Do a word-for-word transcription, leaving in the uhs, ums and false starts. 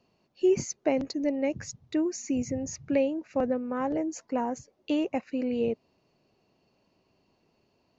He spent the next two seasons playing for the Marlins Class A affiliate.